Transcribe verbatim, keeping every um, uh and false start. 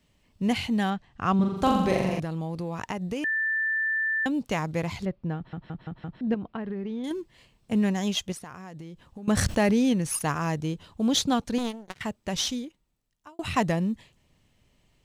نحن عم نطبق هذا الموضوع، قد ايه نستمتع برحلتنا، مقررين انه نعيش بسعادة ومختارين السعادة ومش ناطرين حتى شيء او حدا